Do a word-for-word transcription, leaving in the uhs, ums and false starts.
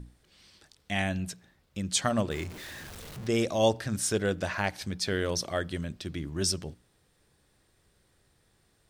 and internally, they all considered the hacked materials argument to be risible.